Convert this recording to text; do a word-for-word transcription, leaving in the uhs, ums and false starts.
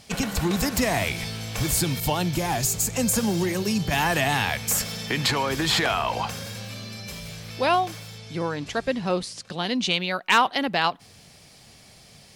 Make it through the day with some fun guests and some really bad ads. Enjoy the show. Well, your intrepid hosts, Glenn and Jamie, are out and about